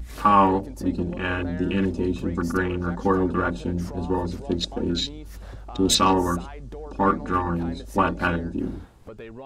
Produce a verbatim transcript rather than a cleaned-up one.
how we can add the annotation for grain or coil direction as well as a fixed face to a SOLIDWORKS part drawings flat pattern view.